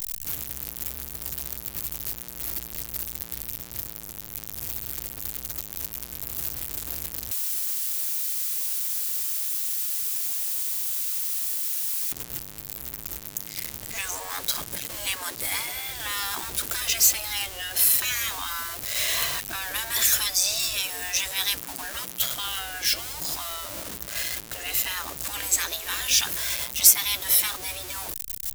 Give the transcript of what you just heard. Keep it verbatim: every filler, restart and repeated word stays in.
Je vous montre les modèles. En tout cas, j'essaierai de faire euh, le mercredi et euh, je verrai pour l'autre euh, jour euh, que je vais faire pour les arrivages. J'essaierai de faire des vidéos